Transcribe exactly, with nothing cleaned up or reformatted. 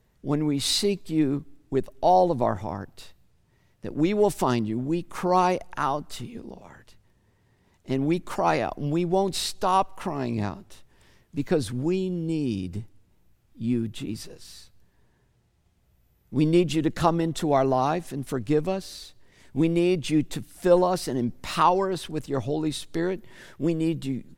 when we seek you with all of our heart, that we will find you. We cry out to you, Lord. And we cry out, and we won't stop crying out because we need you, Jesus. We need you to come into our life and forgive us. We need you to fill us and empower us with your Holy Spirit. We need you,